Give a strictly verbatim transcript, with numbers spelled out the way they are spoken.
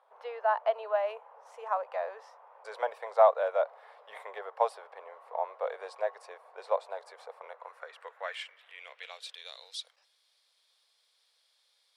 do that anyway, see how it goes. There's many things out there that you can give a positive opinion on, but if there's negative, there's lots of negative stuff on on Facebook. Why should you not be allowed to do that also?